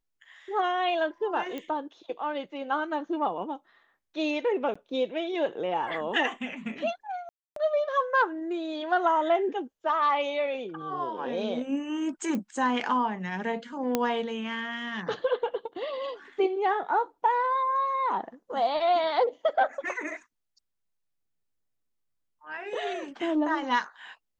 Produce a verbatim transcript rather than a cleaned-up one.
ใช่แล้วคือแบบโอ้ย อีตอนคลิปออริจินอลนะคือแบบว่าแบบกรีดแบบกรีดไม่หยุดเลยอะแล้วแบบพี่ไม่ทำแบบนี้มาล้อเล่นกับใจอะไรอย่างโอ้งี้ ยจิตใจอ่อนนะระทวยเลยอ่ะ จินยองโอปป้าเว้ย โอ้ยตายแล้วตายละ